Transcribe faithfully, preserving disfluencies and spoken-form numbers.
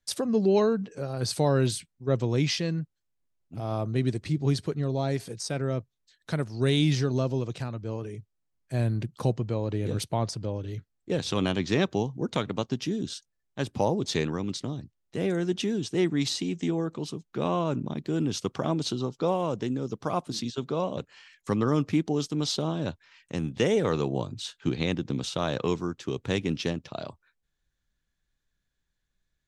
from the Lord uh, as far as revelation, uh, maybe the people he's put in your life, et cetera, kind of raise your level of accountability and culpability and yeah. responsibility. Yeah. So in that example, we're talking about the Jews, as Paul would say in Romans nine. They are the Jews. They receive the oracles of God. My goodness, the promises of God. They know the prophecies of God from their own people as the Messiah. And they are the ones who handed the Messiah over to a pagan Gentile.